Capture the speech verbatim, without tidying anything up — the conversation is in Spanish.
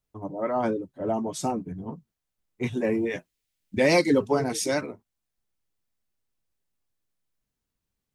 Las barra bravas de los que hablábamos antes, ¿no? Es la idea. De ahí a que lo puedan hacer,